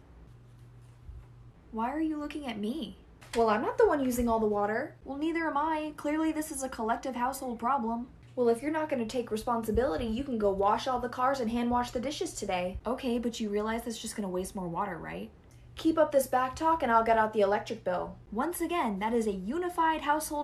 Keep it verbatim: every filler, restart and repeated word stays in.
Why are you looking at me? Well, I'm not the one using all the water. Well, neither am I. Clearly this is a collective household problem. Well, if you're not going to take responsibility, you can go wash all the cars and hand wash the dishes today. Okay, but you realize that's just going to waste more water, right? Keep up this back talk and I'll get out the electric bill. Once again, that is a unified household